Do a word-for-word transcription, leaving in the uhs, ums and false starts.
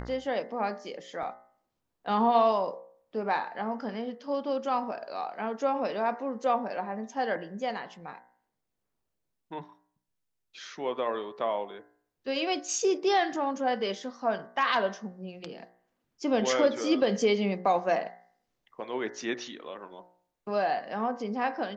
这事儿也不好解释，然后对吧？然后肯定是偷偷撞毁了，然后撞毁的话，不如撞毁了还能拆点零件拿去卖。嗯，说倒是有道理。对，因为气垫撞出来得是很大的冲击力，基本车基本接近于报废。可能都给解体了是吗？对，然后警察可能